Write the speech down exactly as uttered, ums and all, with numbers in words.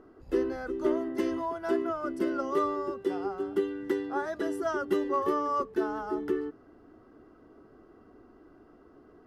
Tener contigo una noche loca, ay, besar tu boca.